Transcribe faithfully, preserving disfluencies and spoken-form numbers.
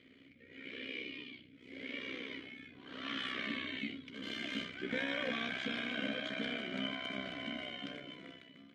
You better watch out.